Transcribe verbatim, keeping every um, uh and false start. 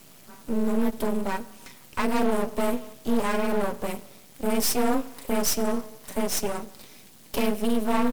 no me tumba. A galope y a galope, recio, recio, recio, que viva